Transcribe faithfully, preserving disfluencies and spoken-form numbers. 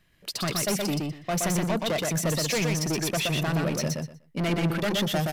type safety by sending objects instead of strings to the expression evaluator, enabling credential theft